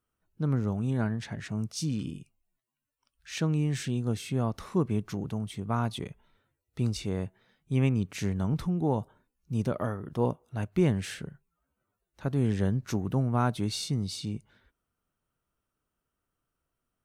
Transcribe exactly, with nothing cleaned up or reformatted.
那么容易让人产生记忆。声音是一个需要特别主动去挖掘，并且因为你只能通过你的耳朵来辨识，它对人主动挖掘信息